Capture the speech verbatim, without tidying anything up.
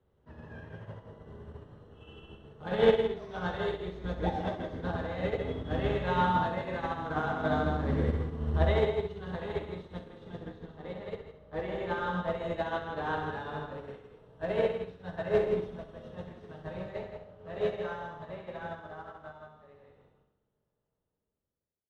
Hare Krishna Hare Krishna Krishna Krishna Hare Hare Hare Ram Hare Ram Ram Ram Hare Hare Hare Krishna Hare Krishna Krishna Krishna Hare Hare Hare Ram Hare Ram Ram Ram Hare Hare Krishna Hare Krishna Krishna Krishna Hare Hare Hare Ram Hare Ram Ram Ram Hare